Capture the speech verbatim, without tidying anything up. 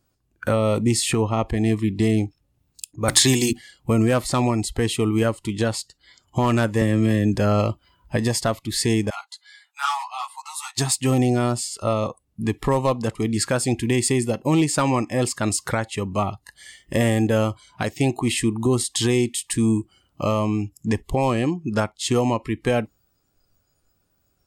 uh, this show happen every day. But really, when we have someone special, we have to just honor them. And uh, I just have to say that. Now, uh, for those who are just joining us, uh, the proverb that we're discussing today says that only someone else can scratch your back. And uh, I think we should go straight to um, the poem that Chioma prepared.